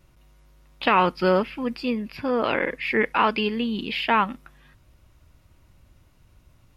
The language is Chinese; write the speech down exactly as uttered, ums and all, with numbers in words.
沼泽附近策尔是奥地利上